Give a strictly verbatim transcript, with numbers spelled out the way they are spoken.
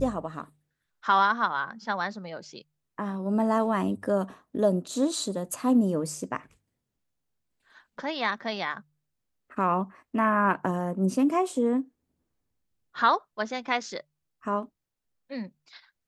戏好不好？好啊，好啊，想玩什么游戏？啊，我们来玩一个冷知识的猜谜游戏吧。可以啊，可以啊。好，那呃，你先开始。好，我现在开始。好，嗯，